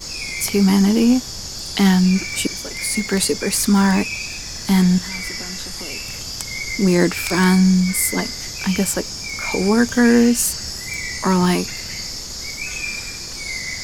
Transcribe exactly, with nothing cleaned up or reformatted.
humanity, and she was like super super smart and has a bunch of like weird friends, like I guess like co-workers or like